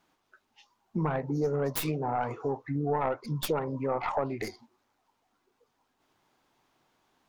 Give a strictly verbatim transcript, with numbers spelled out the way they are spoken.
My dear Regina, I hope you are enjoying your holiday.